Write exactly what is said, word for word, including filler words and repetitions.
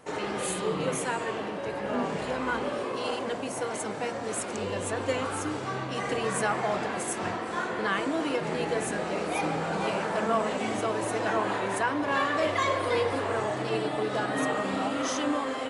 Studiju savremenim tehnologijama i napisala sam petnaest knjiga za decu i tri za odrasle. Najnovija knjiga za decu je zove se Romovi za mrave, to je upravo knjiga koju danas promovišemo.